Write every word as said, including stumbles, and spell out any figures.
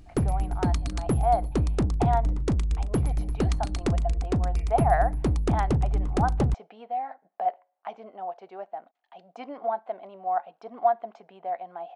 going on in my head, and I needed to do something with them. They were there, and I didn't want them to be there, but I didn't know what to do with them. I didn't want them anymore. I didn't want them to be there in my